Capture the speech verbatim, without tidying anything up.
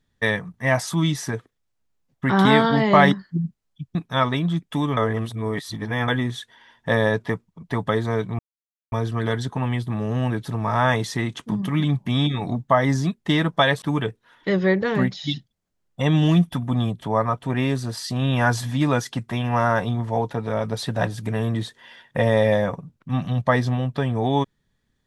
É, é a Suíça, porque Ah, o país, é. além de tudo, nós nos milionários, é, ter, ter o país é, uma das melhores economias do mundo e tudo mais, ser, tipo, tudo Hum, limpinho, o país inteiro parece dura, É porque verdade. é muito bonito, a natureza, assim, as vilas que tem lá em volta da- das cidades grandes, é um, um país montanhoso,